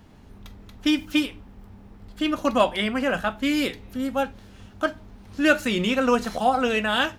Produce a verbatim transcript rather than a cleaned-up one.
พี่พี่พี่เป็นคนบอกเองไม่ใช่เหรอครับพี่พี่ว่าก็เลือกสีนี้กันโดยเฉพาะเลยนะ